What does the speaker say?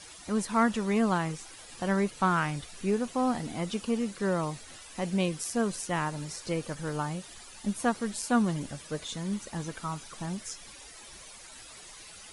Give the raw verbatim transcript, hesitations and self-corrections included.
It was hard to realize that a refined, beautiful, and educated girl had made so sad a mistake of her life and suffered so many afflictions as a consequence.